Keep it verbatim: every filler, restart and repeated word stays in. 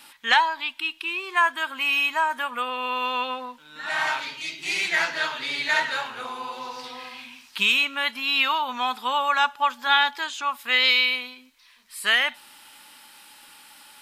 La rikiki, la derli, la derlo. La rikiki, la derli, la derlo. Qui me dit, oh mon drôle, approche d'un te chauffer. C'est